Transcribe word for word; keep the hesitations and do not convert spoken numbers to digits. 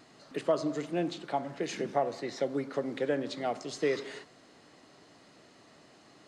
It wasn't written into the common fishery policy, so we couldn't get anything off the state.